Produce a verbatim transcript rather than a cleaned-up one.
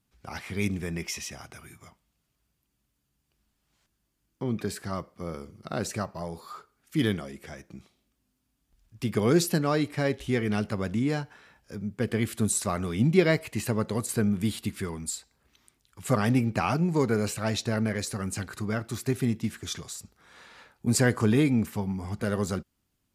Ach, reden wir nächstes Jahr darüber. Und es gab, äh, es gab auch viele Neuigkeiten. Die größte Neuigkeit hier in Alta Badia äh, betrifft uns zwar nur indirekt, ist aber trotzdem wichtig für uns. Vor einigen Tagen wurde das Drei-Sterne-Restaurant Sankt Hubertus definitiv geschlossen. Unsere Kollegen vom Hotel Rosalba